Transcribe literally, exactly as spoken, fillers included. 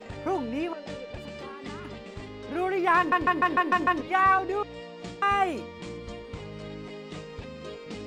พรุ่งนี้วันหยุดราชการนะรู้หรือยังยาวด้วย